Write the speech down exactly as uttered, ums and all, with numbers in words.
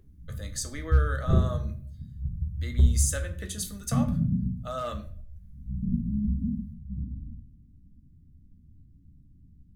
I think. So we were um, maybe seven pitches from the top. Um,